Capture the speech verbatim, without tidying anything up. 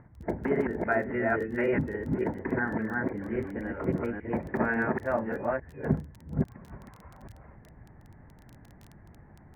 Busy budget out of day after the determine my condition of condition by our pelvic.